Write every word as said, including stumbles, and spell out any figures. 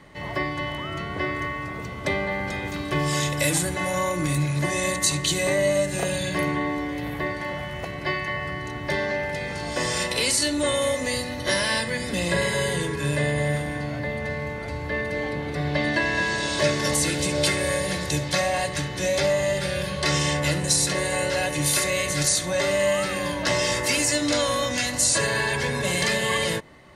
Every moment we're together is a moment I remember. I'll take the good, the bad, the better, and the smell of your favorite sweater. These are moments I remember.